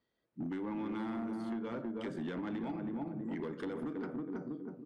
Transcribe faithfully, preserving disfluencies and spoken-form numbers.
Vivo en una ciudad que se llama Limón, igual que la fruta.